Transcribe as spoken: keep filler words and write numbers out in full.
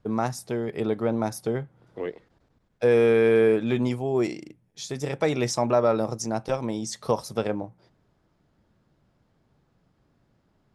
le Master et le Grandmaster. Oui. Euh, le niveau, est- je te dirais pas il est semblable à l'ordinateur, mais il se corse vraiment.